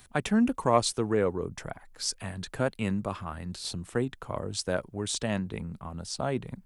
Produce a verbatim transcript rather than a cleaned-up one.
I turned across the railroad tracks and cut in behind some freight cars that were standing on a siding.